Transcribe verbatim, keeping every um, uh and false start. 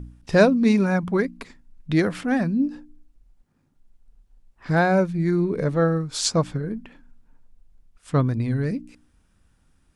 Tell me, Lampwick, dear friend, have you ever suffered from an earache?